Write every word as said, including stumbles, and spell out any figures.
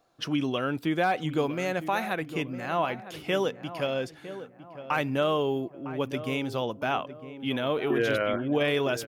we learn through that, you go, man, if I had a kid now, I'd kill it because I know what the game is all about. You know, it would just be way less